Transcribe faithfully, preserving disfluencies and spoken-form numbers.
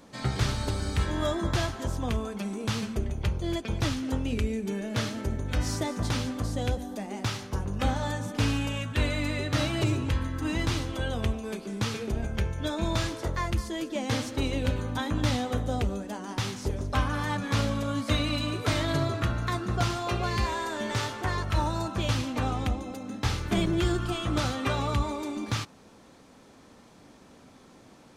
Woke up this morning, looked in the mirror, said to myself that I must keep living with you no longer here. No one to answer yes, dear. I never thought I'd survive losing him. And for a while I cried all day long. Then you came along.